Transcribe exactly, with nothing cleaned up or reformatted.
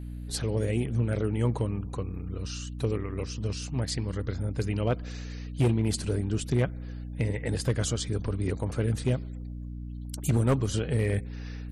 salgo de ahí de una reunión con, con los, todos los dos máximos representantes de Innovat y el ministro de Industria. Eh, en este caso ha sido por videoconferencia. Y bueno, pues eh,